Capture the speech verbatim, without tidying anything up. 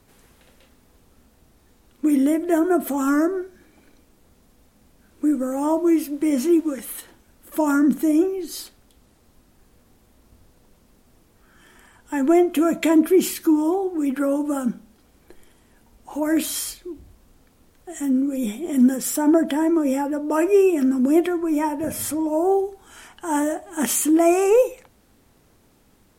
We lived on a farm. We were always busy with farm things. I went to a country school. We drove a horse, and we in the summertime we had a buggy. In the winter we had a slow, uh, a sleigh.